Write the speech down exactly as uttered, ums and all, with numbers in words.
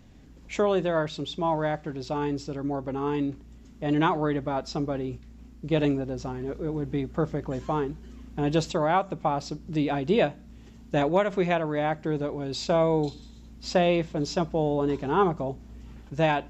Surely there are some small reactor designs that are more benign, and you're not worried about somebody getting the design. It, it would be perfectly fine. And I just throw out the possi the idea that what if we had a reactor that was so safe and simple and economical that